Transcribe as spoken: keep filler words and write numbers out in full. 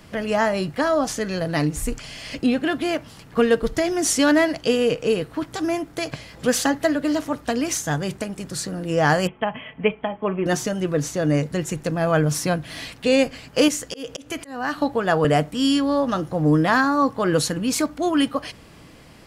en realidad dedicado a hacer el análisis, y yo creo que con lo que ustedes mencionan eh, eh, justamente resaltan lo que es la fortaleza de esta institucionalidad, de esta, de esta coordinación de inversiones del sistema de evaluación, que es eh, este trabajo colaborativo, mancomunado con los servicios públicos.